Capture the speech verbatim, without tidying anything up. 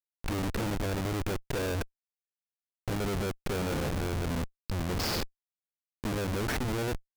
being kind of got a little bit, uh, a little bit, uh, this, you know, notion with it.